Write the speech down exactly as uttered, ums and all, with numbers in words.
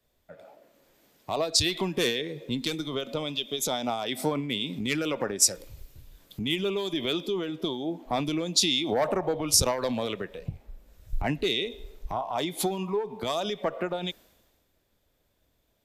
అలా చేయకుంటే ఇంకెందుకు వ్యర్థం అని చెప్పేసి ఆయన ఐఫోన్ని నీళ్లలో పడేశాడు. నీళ్లలో అది వెళ్తూ వెళ్తూ అందులోంచి వాటర్ బబుల్స్ రావడం మొదలుపెట్టాయి. అంటే ఆ ఐఫోన్లో గాలి పట్టడానికి